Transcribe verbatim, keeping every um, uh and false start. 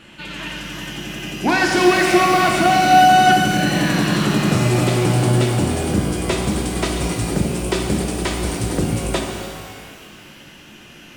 Whistle, whistle, my son!